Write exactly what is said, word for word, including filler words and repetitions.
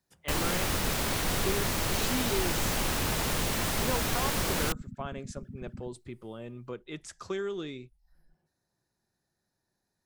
She is, you know, props to her for finding something that pulls people in, but it's clearly